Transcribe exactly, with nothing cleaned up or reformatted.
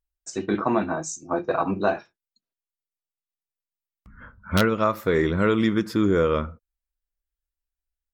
Herzlich willkommen heißen, heute Abend live. Hallo Raphael, hallo liebe Zuhörer.